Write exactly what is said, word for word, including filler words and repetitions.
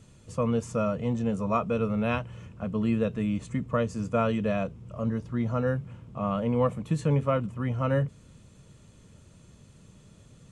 On this uh, engine is a lot better than that. I believe that the street price is valued at under three hundred, uh, anywhere from two seventy-five to three hundred.